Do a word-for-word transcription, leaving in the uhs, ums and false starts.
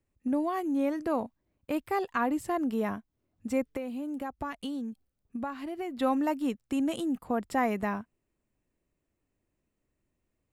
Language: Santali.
ᱱᱚᱶᱟ ᱧᱮᱞ ᱫᱚ ᱮᱠᱟᱞ ᱟᱹᱲᱤᱥᱟᱱ ᱜᱮᱭᱟ ᱡᱮ ᱛᱮᱦᱮᱧ ᱜᱟᱯᱟ ᱤᱧ ᱵᱟᱦᱨᱮ ᱨᱮ ᱡᱚᱢ ᱞᱟᱹᱜᱤᱫ ᱛᱤᱱᱟᱹᱜ ᱤᱧ ᱠᱷᱚᱨᱪᱟ ᱮᱫᱟ ᱾